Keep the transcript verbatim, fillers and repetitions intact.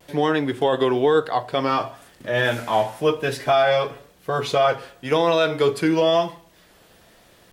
Morning before I go to work, I'll come out and I'll flip this coyote first side. You don't want to let him go too long